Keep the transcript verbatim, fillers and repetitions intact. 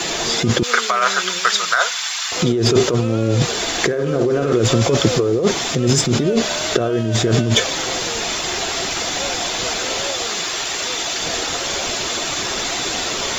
Si tú preparas a tu personal y eso tomó crear una buena relación con tu proveedor, en ese sentido te va a beneficiar mucho.